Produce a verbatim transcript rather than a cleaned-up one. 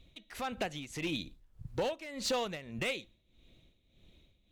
ファンタジースリー冒険少年レイ。